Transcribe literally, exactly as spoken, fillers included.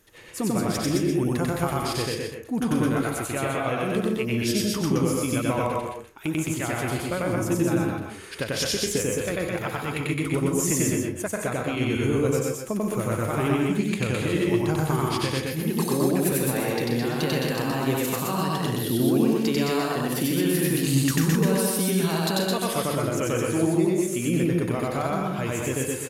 Zum Beispiel in Untertatenstedt, gut hundertachtzig Jahre alt unter den englischen Tudorstil erbaut, einzigartig bei uns im Land. Statt Spitze trägt der achteckige Turm Zinnen, sagt Gabriele Höres vom Förderverein Die Kirche in Untertatenstedt. Die Krone verweihte ja der damalige Pfarrer hat einen Sohn, der eine Fibel für diesen Tudorstil hatte. Was man als Sohn den Stil mitgebracht haben, heißt es,